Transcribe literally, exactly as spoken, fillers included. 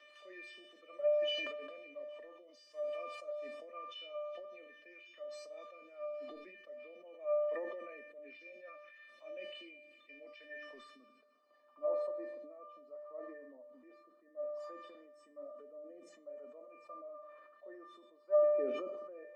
koje su u dramatičnim vremenima progonstva, rata i poraća podnijeli teška stradanja, gubitak domova, progone i poniženja, a neki i mučeničku smrt. Na osobit način zahvaljujemo biskupima, svećenicima, redovnicima i redovnicama koji su uz velike žrtve